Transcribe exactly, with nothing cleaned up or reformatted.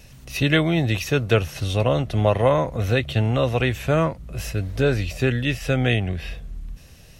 Tilawin deg taddart ẓrant merra dakken Nna Ḍrifa tedda deg tallit tamaynut.